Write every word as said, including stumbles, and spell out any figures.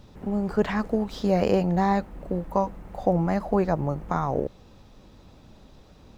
มึงคือถ้ากูเคลียร์เองได้กูก็คงไม่คุยกับมึงเปล่า